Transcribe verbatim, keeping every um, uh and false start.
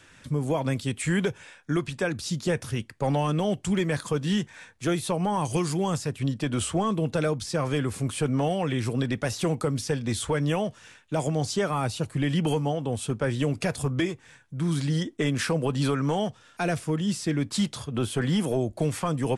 voire d'inquiétude, l'hôpital psychiatrique. Pendant un an, tous les mercredis, Joyce Ormand a rejoint cette unité de soins dont elle a observé le fonctionnement, les journées des patients comme celles des soignants. La romancière a circulé librement dans ce pavillon quatre B, douze lits et une chambre d'isolement. À la folie, c'est le titre de ce livre, aux confins du